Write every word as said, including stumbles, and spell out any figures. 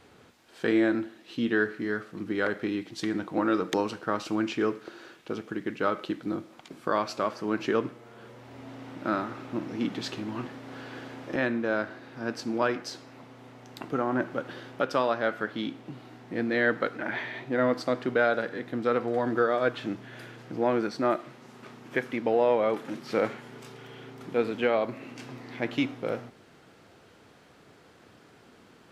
fan heater here from V I P. You can see in the corner that blows across the windshield. Does a pretty good job keeping the frost off the windshield. Uh, oh, the heat just came on. And uh, I had some lights put on it, but that's all I have for heat in there. But uh, you know, it's not too bad. It comes out of a warm garage, and as long as it's not fifty below out, it's uh, it does a job. I keep uh,